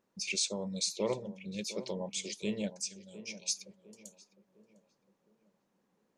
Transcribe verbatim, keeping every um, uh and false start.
Заинтересованные стороны принять в этом обсуждении активное участие.